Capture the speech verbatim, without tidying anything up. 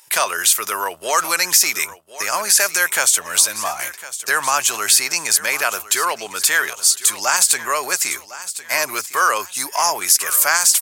colors for their award-winning seating, they always have their customers in mind. Their modular seating is made out of durable materials to last and grow with you. And with Burrow, you always get fast,